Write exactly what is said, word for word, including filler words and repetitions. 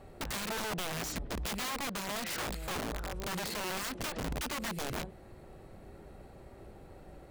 Carlo Diaz vive dalla Short Form, dove sono nato e dove vivo.